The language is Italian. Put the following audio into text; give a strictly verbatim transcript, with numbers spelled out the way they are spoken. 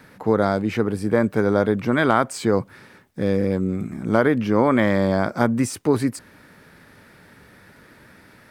ancora vicepresidente della Regione Lazio, ehm, la Regione a, a disposizione